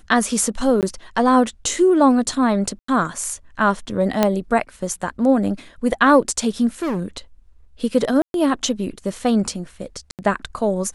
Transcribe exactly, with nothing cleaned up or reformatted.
as he supposed, allowed too long a time to pass after an early breakfast that morning without taking food. He could only attribute the fainting fit to that cause,